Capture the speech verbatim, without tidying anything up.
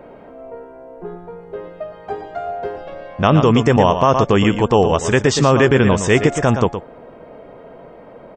何度見てもアパートということを忘れてしまうレベルの清潔感と